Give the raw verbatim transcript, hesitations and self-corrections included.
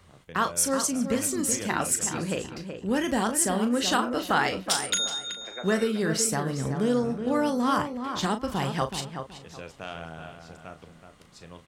Outsourcing business tasks you hate. What about selling with Shopify? Whether you're selling a little or a lot, Shopify helps you.